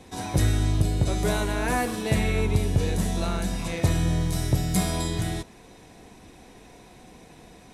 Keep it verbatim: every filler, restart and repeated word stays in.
A brown-eyed lady with blonde hair.